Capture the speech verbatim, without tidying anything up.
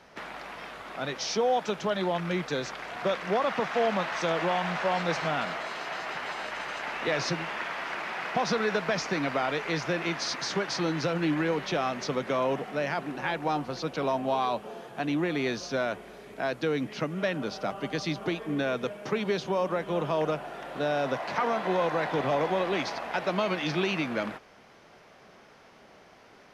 And it's short of twenty-one metres, but what a performance, uh, Ron, from this man. Yes, and possibly the best thing about it is that it's Switzerland's only real chance of a gold. They haven't had one for such a long while, and he really is uh, uh, doing tremendous stuff, because he's beaten uh, the previous world record holder, the, the current world record holder. Well, at least at the moment he's leading them.